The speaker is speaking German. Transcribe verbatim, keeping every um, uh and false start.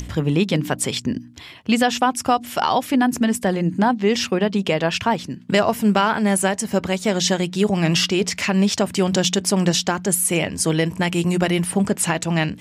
Privilegien verzichten. Lisa Schwarzkopf, auch Finanzminister Lindner will Schröder die Gelder streichen. Wer offenbar an der Seite verbrecherischer Regierungen steht, kann nicht auf die Unterstützung des Staates zählen, so Lindner gegenüber den Funke-Zeitungen.